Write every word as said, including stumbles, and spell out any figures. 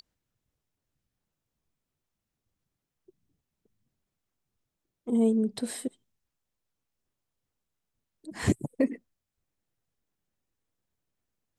Ai, muito frio.